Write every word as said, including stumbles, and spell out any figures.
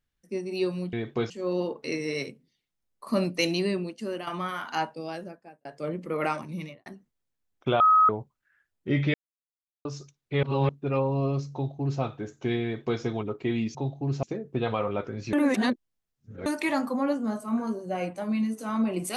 que dio Eh, pues mucho eh, contenido y mucho drama a toda esa cata, a todo el programa en general. claro. ¿Y qué, qué otros concursantes te, pues según lo que viste, concursantes te llamaron la atención? Los que eran como los más famosos, ahí también estaba Melissa.